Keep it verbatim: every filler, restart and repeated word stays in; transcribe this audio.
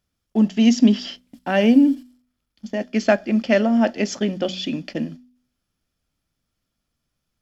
und wies mich ein. Also er hat gesagt, im Keller hat es Rinderschinken.